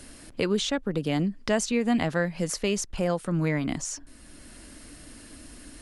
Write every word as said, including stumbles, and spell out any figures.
It was Shepard again, dustier than ever, his face pale from weariness.